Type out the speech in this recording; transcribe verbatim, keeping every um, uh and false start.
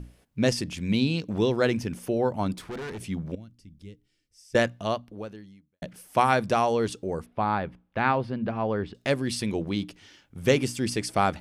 Message me, Will Reddington four, on Twitter if you want to get set up, whether you bet five dollars or five thousand dollars every single week. Vegas three sixty-five